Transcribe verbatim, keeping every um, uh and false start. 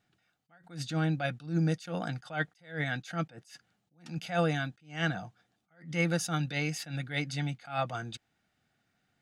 Mark was joined by Blue Mitchell and Clark Terry on trumpets, Wynton Kelly on piano, Art Davis on bass, and the great Jimmy Cobb on drums.